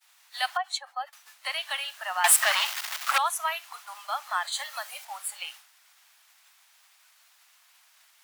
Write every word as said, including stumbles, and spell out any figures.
लपाछपत उत्तरेकडील प्रवास करीत क्रॉसव्हाईट कुटुंब मार्शलमध्ये पोहोचले.